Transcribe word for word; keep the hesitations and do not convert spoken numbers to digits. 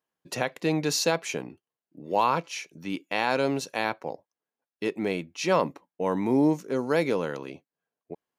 Detecting deception. Watch the Adam's apple. It may jump or move irregularly.